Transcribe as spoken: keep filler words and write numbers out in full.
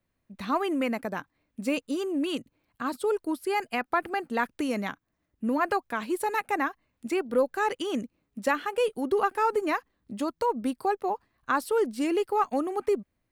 ᱫᱷᱟᱣ ᱤᱧ ᱢᱮᱱ ᱟᱠᱟᱫᱟ ᱡᱮ ᱤᱧ ᱢᱤᱫ ᱟᱹᱥᱩᱞ ᱠᱩᱥᱤᱭᱟᱱ ᱮᱹᱯᱟᱨᱴᱢᱮᱱᱴ ᱞᱟᱹᱠᱛᱤᱭᱟᱹᱧᱟᱹ ᱾ ᱱᱚᱶᱟ ᱫᱚ ᱠᱟᱺᱦᱤᱥ ᱟᱱᱟᱜ ᱠᱟᱱᱟ ᱡᱮ ᱵᱨᱳᱠᱟᱨ ᱤᱧ ᱡᱟᱦᱟᱸᱜᱮᱭ ᱩᱫᱩᱜ ᱟᱠᱟᱣᱫᱤᱧᱟᱹ ᱡᱚᱛᱚ ᱵᱤᱠᱚᱞᱯᱚ ᱟᱹᱥᱩᱞ ᱡᱤᱭᱟᱹᱞᱤ ᱠᱚᱣᱟᱜ ᱚᱱᱩᱢᱚᱛᱤ